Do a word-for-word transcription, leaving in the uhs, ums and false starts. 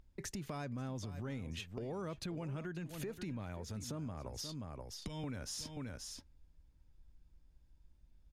sixty-five miles of range, or up to one hundred fifty miles on some models. Bonus. Bonus.